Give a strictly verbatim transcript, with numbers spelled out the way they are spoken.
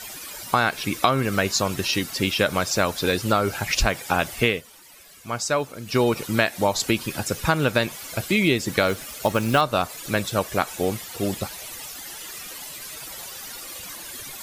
I actually own a Maison Deschutes t-shirt myself, so there's no hashtag ad here. Myself and George met while speaking at a panel event a few years ago of another mental health platform called the